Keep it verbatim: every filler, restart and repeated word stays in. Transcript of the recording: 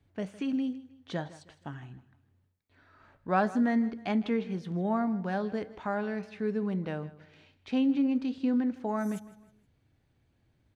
Vasily just fine. Rosamond entered his warm, well-lit parlor through the window, changing into human form